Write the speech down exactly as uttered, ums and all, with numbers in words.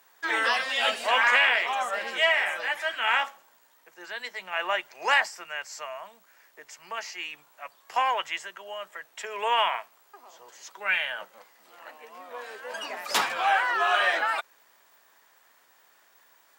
Okay, yeah, that's enough. If there's anything I liked less than that song, it's mushy apologies that go on for too long. So scram.